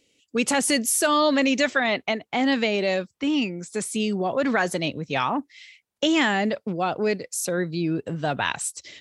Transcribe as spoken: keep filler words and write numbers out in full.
We tested so many different and innovative things to see what would resonate with y'all and what would serve you the best.